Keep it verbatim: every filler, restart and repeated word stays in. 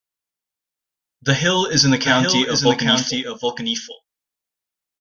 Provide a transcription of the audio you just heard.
The hill is in the county of Vulkaneifel.